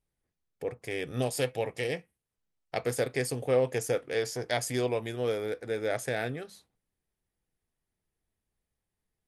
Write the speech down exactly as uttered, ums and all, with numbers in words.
porque no sé por qué, a pesar que es un juego que se- es- ha sido lo mismo de- desde hace años.